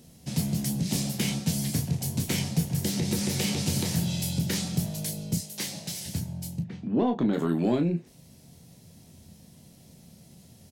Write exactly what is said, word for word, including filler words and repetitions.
Welcome, everyone.